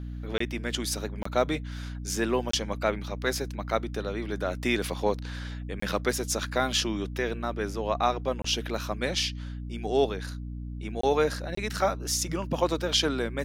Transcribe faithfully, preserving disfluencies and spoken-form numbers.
והייתי מת שהוא ישחק במכבי. זה לא מה שמכבי מחפשת. מכבי תל אביב לדעתי לפחות מחפשת שחקן שהוא יותר נע באזור הארבע, נושק לחמש, עם אורך. עם אורך, אני אגיד לך, סגנון פחות או יותר של